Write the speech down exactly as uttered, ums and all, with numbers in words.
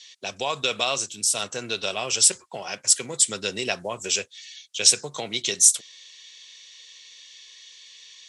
La boîte de base est une centaine de dollars. Je ne sais pas combien, parce que moi, tu m'as donné la boîte, je ne sais pas combien qu'il y a d'histoire.